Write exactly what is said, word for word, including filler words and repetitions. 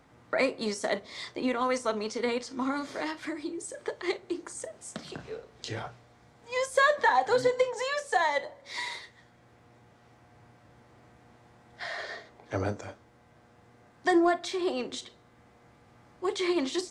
right? You said that you'd always love me today, tomorrow, forever. You said that it makes sense to you. Yeah. You said that. Those are things you said. I meant that. Then what changed? What changed? Just